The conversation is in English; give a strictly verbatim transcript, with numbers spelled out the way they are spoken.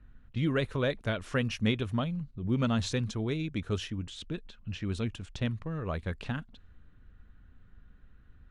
Do you recollect that French maid of mine, the woman I sent away because she would spit when she was out of temper like a cat?